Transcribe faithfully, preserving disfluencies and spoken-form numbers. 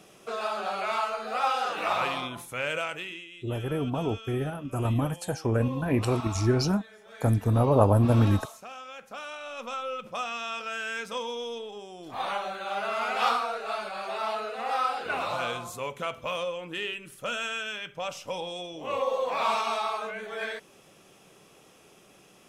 La greu melopea de la marxa solemne i religiosa que entonava la banda militar.